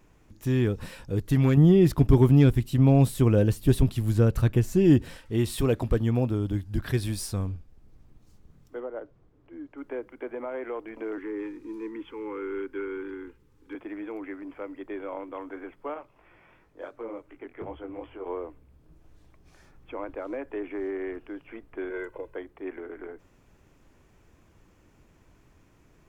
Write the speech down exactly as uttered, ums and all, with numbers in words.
Euh, témoigner. Est-ce qu'on peut revenir effectivement sur la, la situation qui vous a tracassé et, et sur l'accompagnement de, de, de Crésus? Ben voilà, tout a, tout a démarré lors d'une une émission euh, de, de télévision où j'ai vu une femme qui était dans, dans le désespoir, et après on a pris quelques renseignements sur, euh, sur internet, et j'ai tout de suite euh, contacté le, le